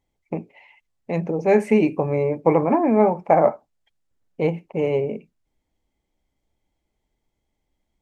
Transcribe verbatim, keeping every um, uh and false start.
Entonces sí, comí, por lo menos a mí me gustaba. Este,